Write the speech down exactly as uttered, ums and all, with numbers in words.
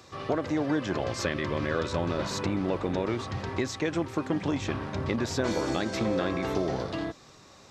One of the original Sanderbone, Arizona steam locomotives is scheduled for completion in December nineteen ninety-four.